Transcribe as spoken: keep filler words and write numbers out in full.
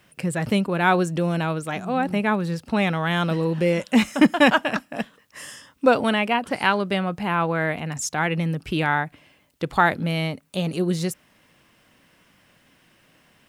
Because I think what I was doing, I was like, oh, I think I was just playing around a little bit. But when I got to Alabama Power and I started in the P R department, and it was just